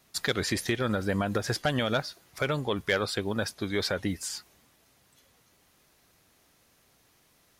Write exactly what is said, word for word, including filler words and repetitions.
Los que resistieron las demandas españolas fueron golpeados según la estudiosa Diez.